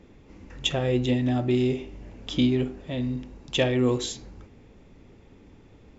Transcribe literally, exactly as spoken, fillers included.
Chigenabe Kheer and Gyros